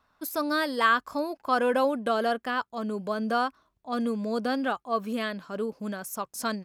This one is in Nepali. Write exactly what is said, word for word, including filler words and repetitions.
उसँग लाखौँ करोडौँ डलरका अनुबन्ध, अनुमोदन र अभियानहरू हुन सक्छन्।